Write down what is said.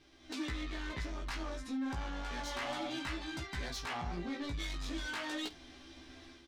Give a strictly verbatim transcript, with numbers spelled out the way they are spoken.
We got talk to us tonight. That's right. That's right. We're gonna get you ready.